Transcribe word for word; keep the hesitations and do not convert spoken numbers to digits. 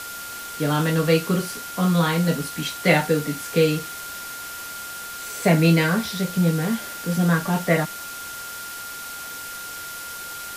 Děláme nový kurz online, nebo spíš terapeutický seminář, řekněme. To znamená taková terapie.